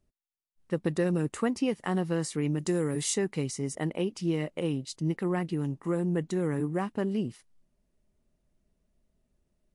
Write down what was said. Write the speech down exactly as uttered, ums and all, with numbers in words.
The Perdomo twentieth Anniversary Maduro showcases an eight-year-aged Nicaraguan-grown Maduro wrapper leaf.